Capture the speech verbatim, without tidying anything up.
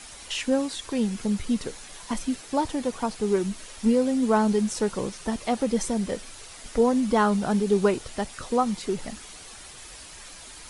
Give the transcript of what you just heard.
A shrill scream from Peter, as he fluttered across the room, wheeling round in circles that ever descended, borne down under the weight that clung to him.